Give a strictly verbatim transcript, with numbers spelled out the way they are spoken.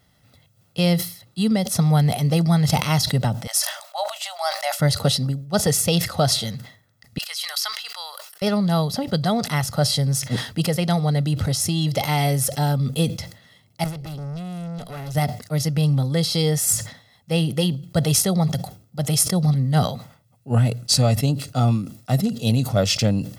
If you met someone and they wanted to ask you about this, what would you want their first question to be? What's a safe question? Because, you know, some people, they don't know. Some people don't ask questions because they don't want to be perceived as um, it as it being mean or as that or as it being malicious. They they but they still want the but they still want to know. Right. So I think um, I think any question